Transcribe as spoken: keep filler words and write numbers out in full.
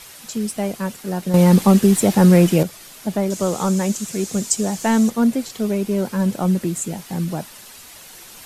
Tuesday at eleven a m on B C F M Radio. Available on ninety-three point two F M, on digital radio and on the B C F M web.